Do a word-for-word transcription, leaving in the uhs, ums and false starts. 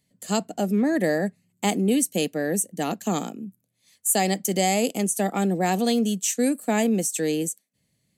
cup of murder at newspapers dot com. Sign up today and start unraveling the true crime mysteries